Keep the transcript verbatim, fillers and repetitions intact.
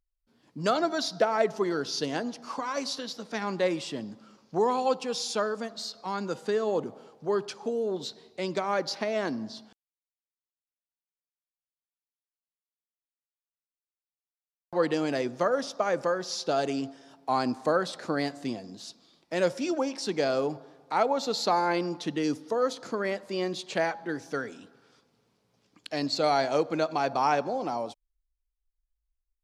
None of us died for your sins. Christ is the foundation. We're all just servants on the field. We're tools in God's hands. We're doing a verse-by-verse study on First Corinthians. And a few weeks ago, I was assigned to do First Corinthians chapter three. And so I opened up my Bible and I was